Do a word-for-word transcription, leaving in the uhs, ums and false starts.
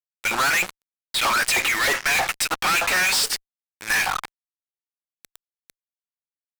been running. So I'm going to take you right back to the podcast now.